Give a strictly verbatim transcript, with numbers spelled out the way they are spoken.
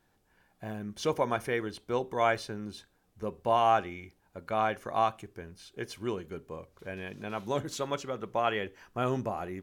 And so far my favorite is Bill Bryson's The Body, A Guide for Occupants. It's a really good book. And, and I've learned so much about the body, my own body,